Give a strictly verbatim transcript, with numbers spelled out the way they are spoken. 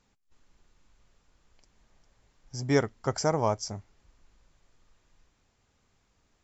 сбер как сорваться